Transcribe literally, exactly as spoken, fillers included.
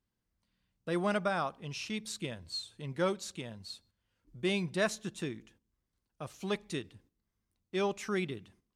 They went about in sheepskins, in goatskins, being destitute, afflicted, ill-treated,